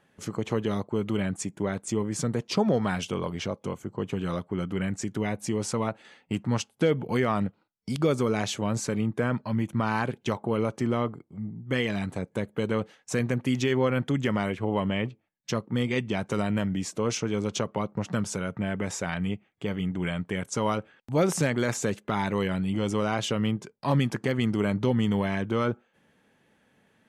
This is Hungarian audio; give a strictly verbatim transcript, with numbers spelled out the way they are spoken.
függ, hogy hogy alakul a Durant szituáció, viszont egy csomó más dolog is attól függ, hogy hogy alakul a Durant szituáció, szóval itt most több olyan igazolás van szerintem, amit már gyakorlatilag bejelenthettek. Például szerintem té jé Warren tudja már, hogy hova megy, csak még egyáltalán nem biztos, hogy az a csapat most nem szeretne beszállni Kevin Durantért. Szóval valószínűleg lesz egy pár olyan igazolás, amint, amint a Kevin Durant dominó eldől,